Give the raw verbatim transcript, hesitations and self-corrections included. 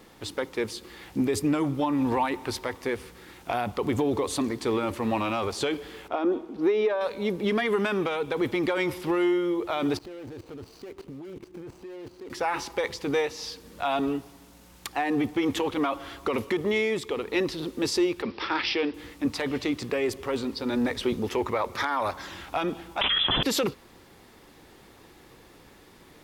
perspectives. And there's no one right perspective, uh, but we've all got something to learn from one another. So um, the, uh, you, you may remember that we've been going through um, the series. There's sort of six weeks to the series, six aspects to this. Um, and we've been talking about God of good news, God of intimacy, compassion, integrity. Today is presence, and then next week we'll talk about power. Um, to sort of